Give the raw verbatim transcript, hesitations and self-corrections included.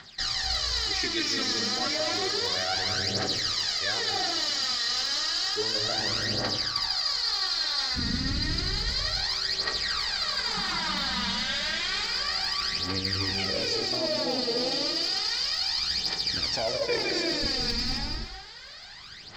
We should get something more comfortable out of here. Yeah. Going around. This is all cool. That's all it takes.